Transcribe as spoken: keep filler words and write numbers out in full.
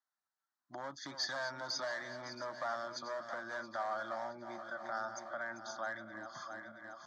Both fixed and sliding window panels were present along with the transparent sliding roof.